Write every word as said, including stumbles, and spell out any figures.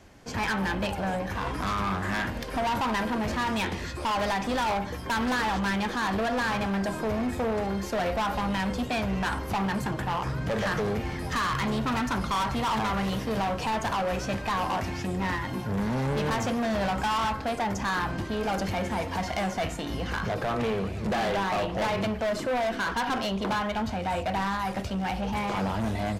ใช้อาบน้ำเด็กเลยค่ะอ๋อฮะเพราะว่าฟองน้ำธรรมชาติเนี่ยพอเวลาที่เราปั๊มลายออกมาเนี่ยค่ะลวดลายเนี่ยมันจะฟุ้งฟูสวยกว่าฟองน้ำที่เป็นแบบฟองน้ำสังเคราะห์ค่ะค่ะอันนี้ฟองน้ำสังเคราะห์ที่เราเอามาวันนี้คือเราแค่จะเอาไว้เช็ดกาวออกจากชิ้นงานมีผ้าเช็ดมือแล้วก็ถ้วยจานชามที่เราจะใช้ใส่พัชเอลใส่สีค่ะแล้วก็มีไดร์ไดร์เป็นตัวช่วยค่ะถ้าทำเองที่บ้านไม่ต้องใช้ไดร์ก็ได้ก็ทิ้งไว้ให้แห้งร้อนมันแห้ง